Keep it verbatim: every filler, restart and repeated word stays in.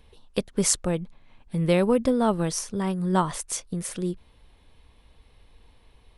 it whispered, and there were the lovers lying lost in sleep.